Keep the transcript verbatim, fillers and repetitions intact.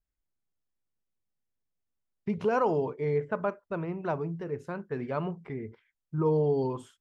Sí, claro, eh, esta parte también la veo interesante. Digamos que los,